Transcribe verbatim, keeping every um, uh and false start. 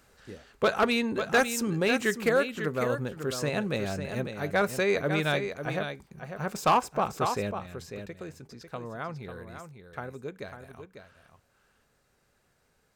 Yeah. But I mean, but, that's I mean, some major, that's character, major development character for Sandman. For Sandman. And I gotta and say, I, I mean, say, I, I, mean, I, have, I, have, I have a soft spot, a soft for, Sandman, spot for Sandman, particularly since he's come around here and he's kind of a good guy now.